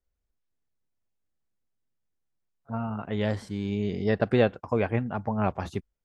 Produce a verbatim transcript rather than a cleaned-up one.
Ah, iya sih. Ya tapi ya, aku yakin apa nggak pasti